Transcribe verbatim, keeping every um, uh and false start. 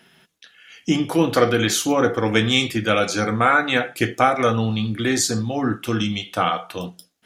Incontra delle suore provenienti dalla Germania che parlano un inglese molto limitato.